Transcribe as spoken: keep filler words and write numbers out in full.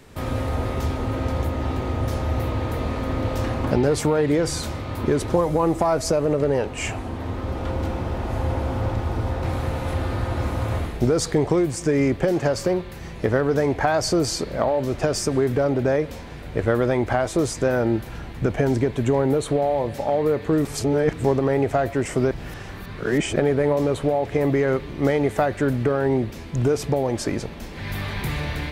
And this radius is zero point one five seven of an inch. This concludes the pin testing. If everything passes, all the tests that we've done today, if everything passes, then the pins get to join this wall of all the approved for the manufacturers for the anything on this wall can be manufactured during this bowling season.